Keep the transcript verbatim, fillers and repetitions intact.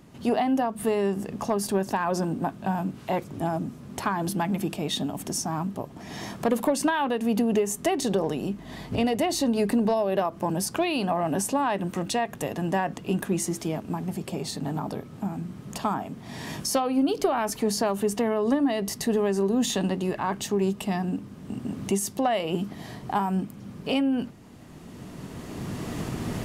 you end up with close to a thousand um, um, times magnification of the sample. But of course, now that we do this digitally, in addition, you can blow it up on a screen or on a slide and project it, and that increases the magnification another um, time. So you need to ask yourself, is there a limit to the resolution that you actually can display um, in